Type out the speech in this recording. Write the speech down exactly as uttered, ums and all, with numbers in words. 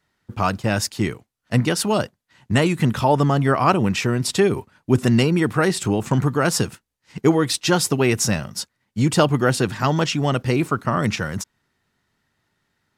podcast queue. And guess what? Now you can call them on your auto insurance too with the Name Your Price tool from Progressive. It works just the way it sounds. You tell Progressive how much you want to pay for car insurance,